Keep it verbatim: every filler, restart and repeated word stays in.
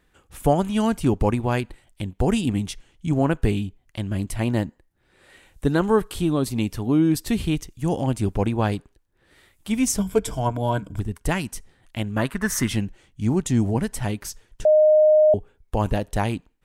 Find the ideal body weight and body image you want to be and maintain it. The number of kilos you need to lose to hit your ideal body weight. Give yourself a timeline with a date and make a decision you will do what it takes to by that date.